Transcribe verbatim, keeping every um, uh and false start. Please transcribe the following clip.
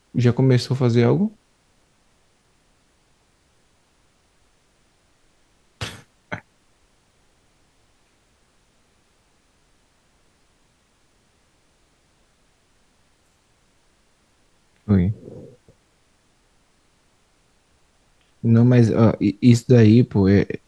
Já começou a fazer algo? Oi. Não, mas ó, i- isso daí, pô, é,